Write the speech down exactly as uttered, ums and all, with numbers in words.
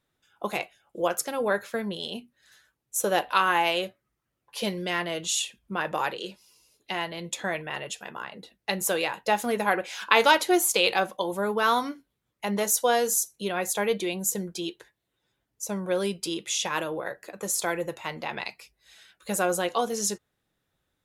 okay, what's going to work for me so that I can manage my body and in turn manage my mind. And so, yeah, definitely the hard way. I got to a state of overwhelm. And this was, you know, I started doing some deep, some really deep shadow work at the start of the pandemic because I was like, oh, this is a